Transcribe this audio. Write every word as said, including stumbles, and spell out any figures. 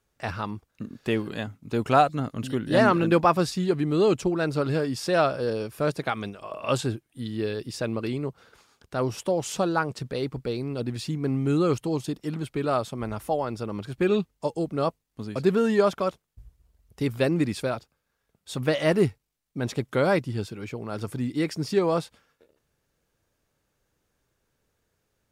af ham. Det er jo, ja, det er jo klart, når, undskyld. Ja, ja, men det er jo bare for at sige, og vi møder jo to landshold her, især øh, første gang, men også i, øh, i San Marino, der jo står så langt tilbage på banen, og det vil sige, at man møder jo stort set elleve spillere, som man har foran sig, når man skal spille og åbne op. Præcis. Og det ved I også godt. Det er vanvittigt svært. Så hvad er det, man skal gøre i de her situationer? Altså, fordi Eriksen siger jo også,